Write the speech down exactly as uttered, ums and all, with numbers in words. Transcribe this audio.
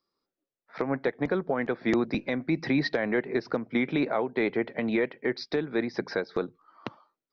From a technical point of view, the M P three standard is completely outdated, and yet it's still very successful.